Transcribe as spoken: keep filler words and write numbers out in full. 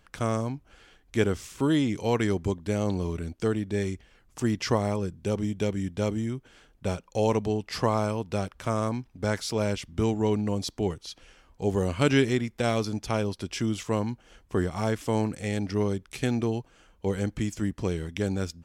com. Get a free audiobook download and thirty-day free trial at www.audibletrial.com backslash Bill Rhoden on Sports. Over one hundred eighty thousand titles to choose from for your iPhone, Android, Kindle, or M P three player. Again, that's